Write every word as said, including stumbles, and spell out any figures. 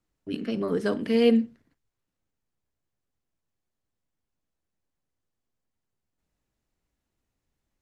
mình phải mở rộng thêm.